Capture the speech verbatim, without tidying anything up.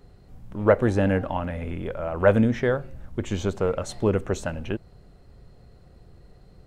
represented on a uh, revenue share, which is just a, a split of percentages.